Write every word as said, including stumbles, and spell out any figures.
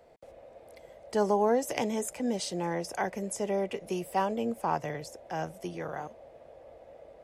Delors and his commissioners are considered the founding fathers of the euro.